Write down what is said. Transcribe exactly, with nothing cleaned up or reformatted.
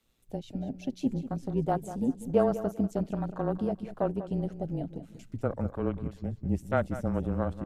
Jesteśmy przeciwni konsolidacji z Białostockim Centrum Onkologii jakichkolwiek innych podmiotów. Szpital onkologiczny nie straci samodzielności